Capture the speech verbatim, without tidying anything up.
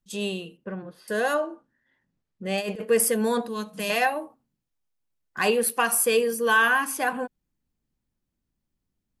de promoção, né? E depois você monta o hotel, aí os passeios lá, você arruma.